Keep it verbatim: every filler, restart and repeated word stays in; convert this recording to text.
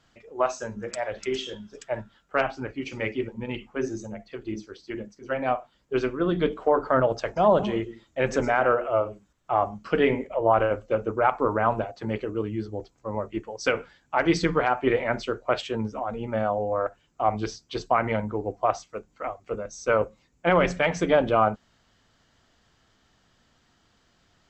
lessons and annotations, and perhaps in the future make even mini quizzes and activities for students. Because right now there's a really good core kernel technology, and it's a matter of um, putting a lot of the, the wrapper around that to make it really usable for more people. So I'd be super happy to answer questions on email, or um, just, just find me on Google Plus for, for, for this. So anyways, thanks again, John.